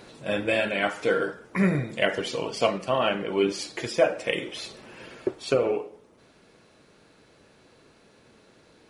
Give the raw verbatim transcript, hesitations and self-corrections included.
And then after after some time, it was cassette tapes. So